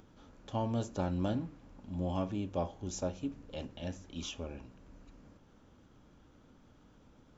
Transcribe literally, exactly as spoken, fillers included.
Thomas Dunman Moulavi Babu Sahib and S Iswaran